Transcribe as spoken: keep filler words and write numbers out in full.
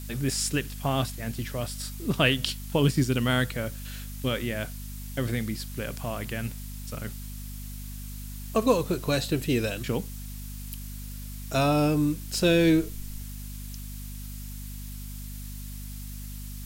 like this slipped past the antitrust like policies in America, but yeah, everything be split apart again. So I've got a quick question for you then. Sure. Um, so